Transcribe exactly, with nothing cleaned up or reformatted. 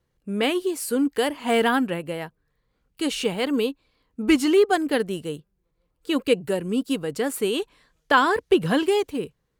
میں یہ سن کر حیران رہ گیا کہ شہر میں بجلی بند کر دی گئی کیونکہ گرمی کی وجہ سے تار پگھل گئے تھے!